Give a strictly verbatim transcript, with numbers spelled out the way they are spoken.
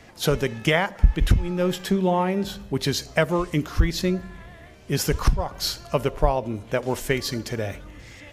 So the gap between those two lines, which is ever increasing, is the crux of the problem that we're facing today.